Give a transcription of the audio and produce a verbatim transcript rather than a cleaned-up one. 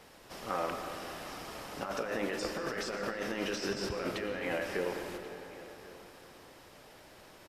Um, not that I think it's a perfect setup or anything, just this is what I'm doing, and I feel